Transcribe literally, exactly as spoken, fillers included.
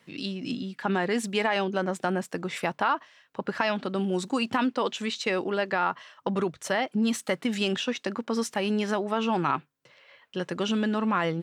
i, i kamery zbierają dla nas dane z tego świata, popychają to do mózgu i tam to oczywiście ulega obróbce. Niestety większość tego pozostaje niezauważona. Dlatego, że my normalnie